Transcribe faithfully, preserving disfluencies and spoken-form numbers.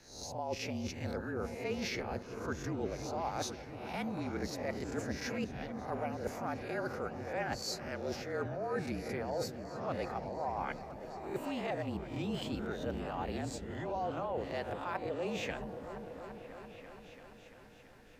Small change in the rear fascia for dual exhaust, and we would expect a different treatment around the front air curtain vents, and we'll share more details when they come along. If we have any beekeepers in the audience, you all know that the population